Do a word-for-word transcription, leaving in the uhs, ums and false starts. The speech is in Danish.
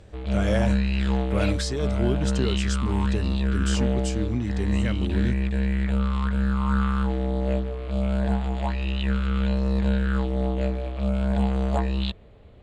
Der er jo annonceret et hovedbestyrelsesmøde den, den syvogtyvende i denne her måned.